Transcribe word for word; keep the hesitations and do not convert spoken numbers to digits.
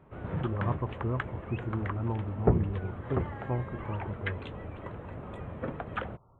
Le rapporteur pour soutenir l'amendement numéro sept cent quatre-vingt-quatorze.